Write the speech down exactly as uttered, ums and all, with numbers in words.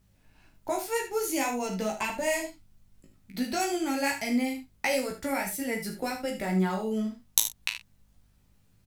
Kofi Buzia wɔ dɔ abe dudɔnunɔla ene eye wòtrɔ asi le dukɔa ƒe ganyawo ŋu.